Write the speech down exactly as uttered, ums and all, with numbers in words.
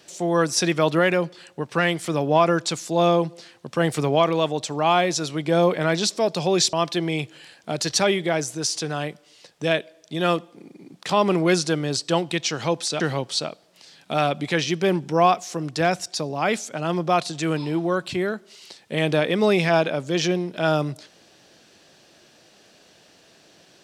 For the city of El Dorado, we're praying for the water to flow. We're praying for the water level to rise as we go. And I just felt the Holy Spirit prompting me uh, to tell you guys this tonight, that, you know, common wisdom is don't get your hopes up. Your hopes up. Uh, because you've been brought from death to life, and I'm about to do a new work here. And uh, Emily had a vision um,